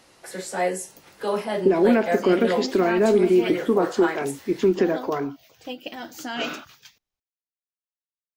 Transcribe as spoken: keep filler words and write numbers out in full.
Lagun arteko erregistroa erabili dituzu batzuetan, itzultzerakoan. Take it outside.